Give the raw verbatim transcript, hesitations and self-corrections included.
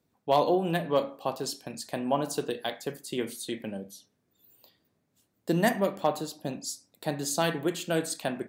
while all network participants can monitor the activity of supernodes. The network participants can decide which nodes can be